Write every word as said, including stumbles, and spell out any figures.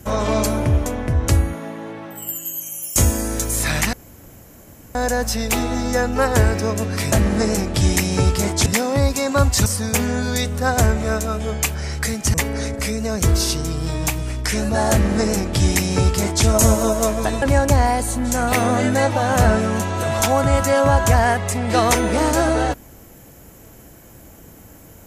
사라지 않아도 안 느끼겠죠. 그녀에게 멈출 수 있다면 괜찮아. 그녀 역시 그만 느끼겠죠. 설명할 순 없나봐요. 영혼의 대화 같은 건가.